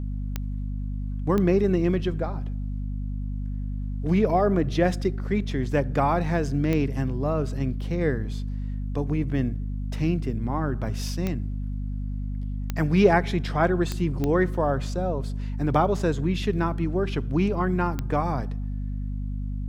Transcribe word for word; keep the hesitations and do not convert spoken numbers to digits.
We're made in the image of God. We are majestic creatures that God has made and loves and cares, but we've been tainted, marred by sin. And we actually try to receive glory for ourselves. And the Bible says we should not be worshiped. We are not God.